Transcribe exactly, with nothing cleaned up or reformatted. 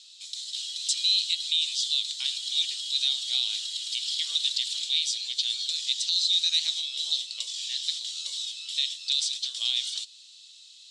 To me, it means, look, I'm good without God, and here are the different ways in which I'm good. It tells you that I have a moral code, an ethical code, that doesn't derive from